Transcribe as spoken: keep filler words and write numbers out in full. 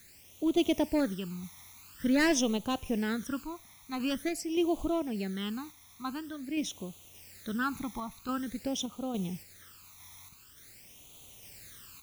Ούτε και τα πόδια μου. Χρειάζομαι κάποιον άνθρωπο να διαθέσει λίγο χρόνο για μένα, μα δεν τον βρίσκω. Τον άνθρωπο αυτόν επί τόσα χρόνια.